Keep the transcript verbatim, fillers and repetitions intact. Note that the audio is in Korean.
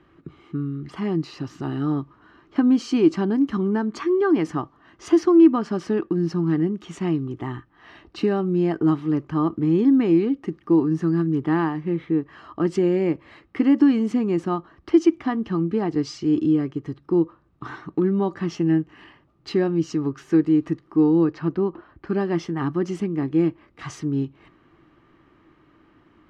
음, 사연 주셨어요. 현미씨, 저는 경남 창녕에서 새송이버섯을 운송하는 기사입니다. 주현미의 러브레터 매일매일 듣고 운송합니다. 흐흐. 어제 그래도 인생에서 퇴직한 경비 아저씨 이야기 듣고 울먹하시는 주현미 씨 목소리 듣고 저도 돌아가신 아버지 생각에 가슴이